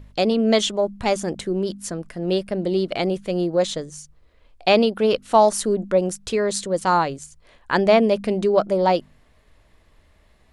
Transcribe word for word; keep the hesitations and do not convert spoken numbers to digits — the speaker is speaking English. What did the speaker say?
Any miserable peasant who meets him can make him believe anything he wishes. Any great falsehood brings tears to his eyes, and then they can do what they like.